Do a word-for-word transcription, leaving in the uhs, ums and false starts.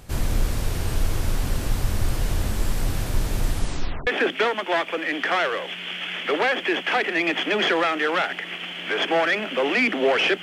This is Bill McLaughlin in Cairo. The West is tightening its noose around Iraq. This morning, the lead warship